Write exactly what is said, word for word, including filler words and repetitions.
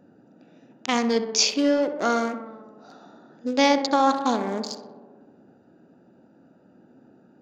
And the two uh, little hairs.